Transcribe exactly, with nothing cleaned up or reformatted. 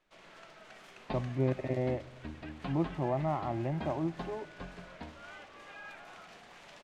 طب آه، بص، هو انا على اللي انت قلته